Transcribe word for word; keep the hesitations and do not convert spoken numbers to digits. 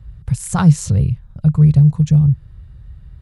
"Precisely," agreed Uncle John.